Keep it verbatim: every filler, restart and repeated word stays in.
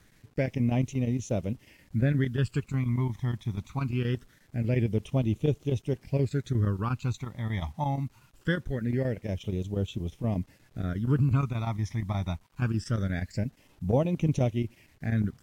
back in nineteen eighty-seven. Then redistricting moved her to the twenty-eighth and later the twenty-fifth district, closer to her Rochester area home. Fairport, New York, actually, is where she was from. Uh, you wouldn't know that, obviously, by the heavy Southern accent. Born in Kentucky, and